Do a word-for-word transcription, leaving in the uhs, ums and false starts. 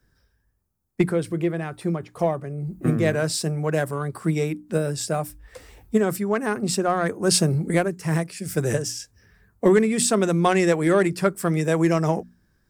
because we're giving out too much carbon and mm. get us and whatever and create the stuff. You know, if you went out and you said, all right, listen, we got to tax you for this, or we're going to use some of the money that we already took from you that we don't know